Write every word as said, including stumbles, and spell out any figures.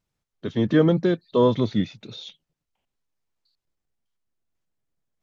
Definitivamente todos los ilícitos.